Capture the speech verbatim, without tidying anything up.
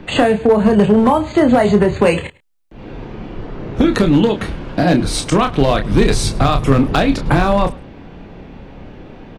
show for her Little Monsters later this week. Who can look and strut like this after an eight-hour